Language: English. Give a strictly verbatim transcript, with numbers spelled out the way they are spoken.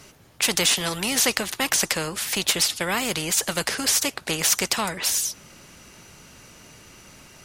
Traditional music of Mexico features varieties of acoustic bass guitars.